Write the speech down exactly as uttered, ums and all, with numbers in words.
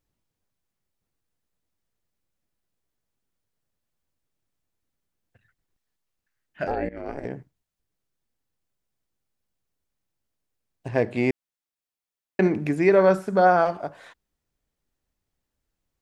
ايوه ايوه. اكيد. جزيرة بس بقى.